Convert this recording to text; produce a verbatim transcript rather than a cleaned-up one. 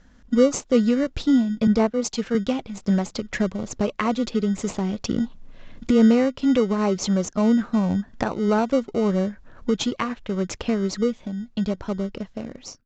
whilst the European endeavours to forget his domestic troubles by agitating society, the American derives from his own home that love of order which he afterwards carries with him into public affairs.